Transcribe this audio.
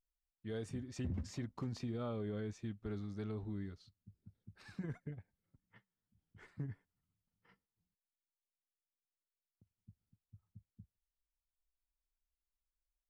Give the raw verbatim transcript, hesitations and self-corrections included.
Iba a decir cir- circuncidado, iba a decir, pero eso es de los judíos.